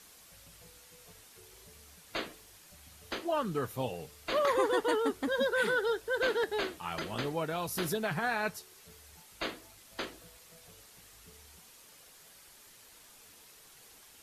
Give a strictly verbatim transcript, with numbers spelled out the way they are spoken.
Wonderful. I wonder what else is in a hat.